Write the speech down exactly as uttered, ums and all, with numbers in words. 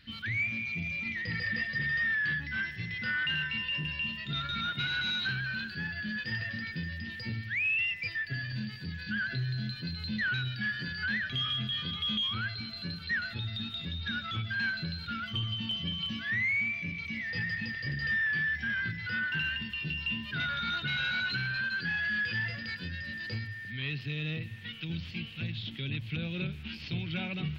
Mais elle est aussi fraîche que les fleurs de son jardin.